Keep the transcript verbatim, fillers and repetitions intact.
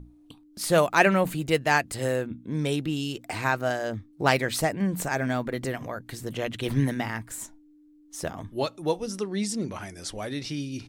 So I don't know if he did that to maybe have a lighter sentence. I don't know, but it didn't work because the judge gave him the max. So what what was the reasoning behind this? Why did he